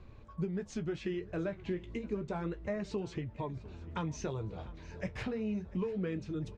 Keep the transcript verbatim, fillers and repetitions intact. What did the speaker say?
the Mitsubishi electric EcoDan air source heat pump and cylinder. A clean, low maintenance